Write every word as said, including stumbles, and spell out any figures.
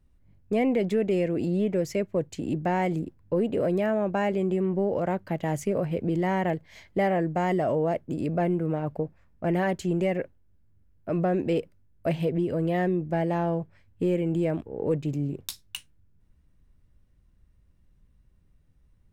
Nyande joderu e yido sai potti e bali o yidi o nyama bali ndin bo o rakkata sai o hebi laral laral bala o waddi e bandu mako o naati nder bambe o hebi o nyami balawo yeri ndiyam o dilli.